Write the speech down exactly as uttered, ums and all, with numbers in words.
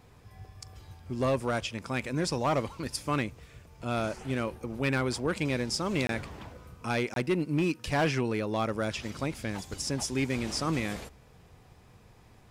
who love Ratchet and Clank, and there's a lot of them. It's funny. Uh, you know, when I was working at Insomniac, I, I didn't meet casually a lot of Ratchet and Clank fans, but since leaving Insomniac,